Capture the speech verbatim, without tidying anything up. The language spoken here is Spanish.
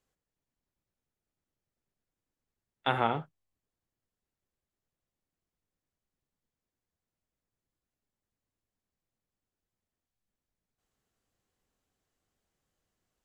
Ajá.